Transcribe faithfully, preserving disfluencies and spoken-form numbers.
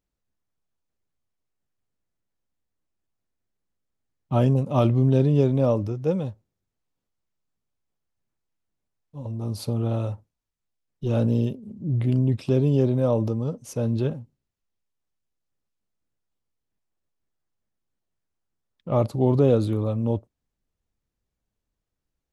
Aynen albümlerin yerini aldı, değil mi? Ondan sonra yani günlüklerin yerini aldı mı sence? Artık orada yazıyorlar not.